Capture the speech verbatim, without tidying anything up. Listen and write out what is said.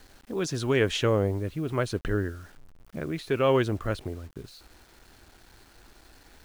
It was his way of showing that he was my superior. At least it always impressed me like this.